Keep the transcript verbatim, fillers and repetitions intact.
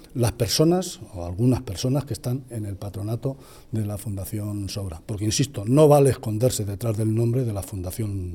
las personas o algunas personas que están en el patronato de la Fundación Sobra. Porque, insisto, no vale esconderse detrás del nombre de la Fundación